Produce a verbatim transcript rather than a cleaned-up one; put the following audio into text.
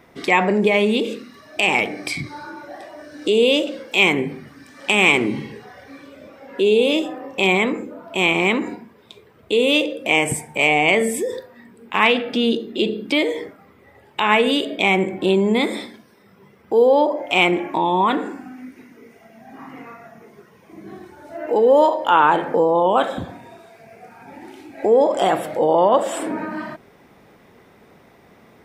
क्या बन गया ये? Eight, A N, N, A M M, A S S, I T it, I N in, O N on, O R और, O F of,